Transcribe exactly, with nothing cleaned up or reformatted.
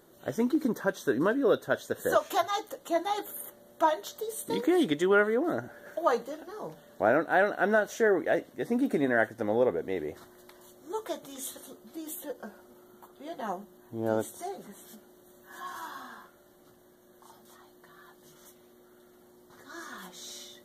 I think you can touch the. You might be able to touch the fish. So can I can I punch these things? You can. You can do whatever you want. Oh, I didn't know. Well, I don't. I don't. I'm not sure. I, I think you can interact with them a little bit, maybe. Look at these. These. Uh, you know. Yeah, these things.